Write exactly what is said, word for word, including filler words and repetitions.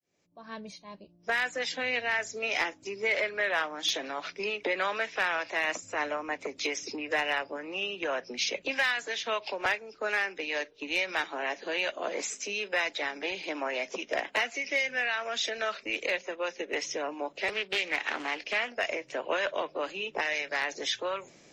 با هم میشنویم. ورزش‌های رزمی از دید علم روانشناختی به نام فراتر از سلامت جسمی و روانی یاد میشه. این ورزش‌ها کمک میکنن به یادگیری مهارت‌های آیستی و جنبه حمایتی دارن. از دید علم روانشناختی ارتباط بسیار محکمی بین عملکرد و ارتقای آگاهی برای ورزشکار